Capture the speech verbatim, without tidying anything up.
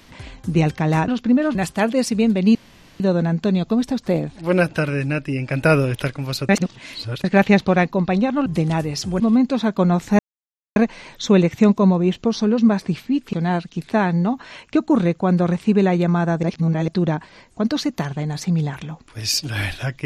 de Alcalá. Los primeros, buenas tardes y bienvenido, don Antonio. ¿Cómo está usted? Buenas tardes, Nati. Encantado de estar con vosotros. Muchas gracias por acompañarnos. De Henares. Buenos momentos a conocer su elección como obispo son los más difíciles, quizás, ¿no? ¿Qué ocurre cuando recibe la llamada de una lectura? ¿Cuánto se tarda en asimilarlo? Pues la verdad que